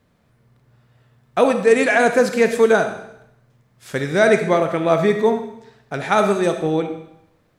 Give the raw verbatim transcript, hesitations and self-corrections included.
أو الدليل على تزكية فلان. فلذلك بارك الله فيكم الحافظ يقول